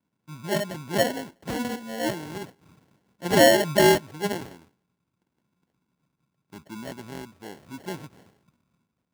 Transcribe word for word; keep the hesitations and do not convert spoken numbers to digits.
If you never heard that, he says